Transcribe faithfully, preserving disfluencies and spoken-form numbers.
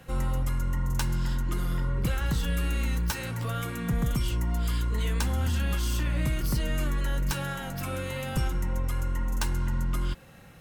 Но даже и ты помочь не можешь, и темнота твоя.